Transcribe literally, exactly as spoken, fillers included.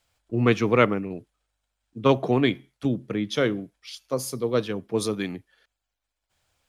u međuvremenu, dok oni tu pričaju šta se događa u pozadini.